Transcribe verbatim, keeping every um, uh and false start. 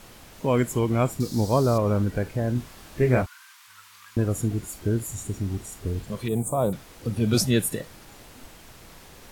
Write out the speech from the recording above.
vorgezogen hast mit dem Roller oder mit der Cam. Digga. Nee, das ist ein gutes Bild, ist das ein gutes Bild. Auf jeden Fall. Und wir müssen jetzt